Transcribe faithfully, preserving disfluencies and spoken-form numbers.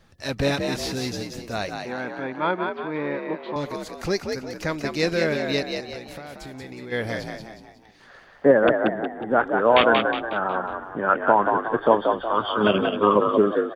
about this season today. There have been moments where it looks like it's clicked and come together, and yet there have been far too many where it hasn't. Yeah, that's exactly right. And, um, you know, at times it's obviously frustrating as well because